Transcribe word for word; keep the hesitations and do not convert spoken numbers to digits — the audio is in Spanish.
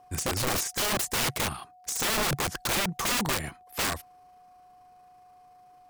This is with stamps dot com. Sign up with code PROGRAM for